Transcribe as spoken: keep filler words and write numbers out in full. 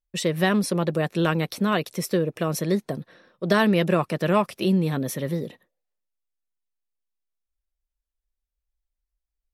för sig vem som hade börjat langa knark till Stureplanseliten och därmed brakat rakt in i hennes revir.